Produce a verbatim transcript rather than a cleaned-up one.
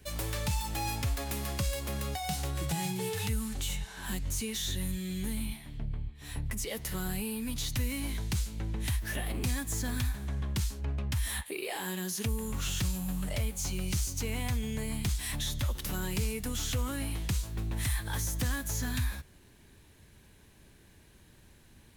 Дай мне ключ от тишины, где твои мечты хранятся. Я разрушу эти стены, чтоб твоей душой остаться.